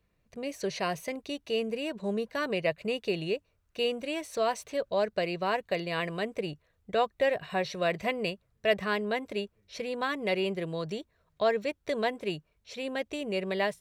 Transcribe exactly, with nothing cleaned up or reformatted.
में सुशासन की केंद्रीय भूमिका में रखने के लिए केंद्रीय स्वास्थ्य और परिवार कल्याण मंत्री डॉक्टर हर्षवर्धन ने प्रधानमंत्री श्रीमान नरेन्द्र मोदी और वित्त मंत्री श्रीमती निर्मला